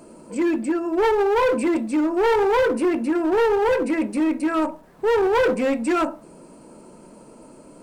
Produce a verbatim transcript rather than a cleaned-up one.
Juju, juju, juju, juju, juju, juju.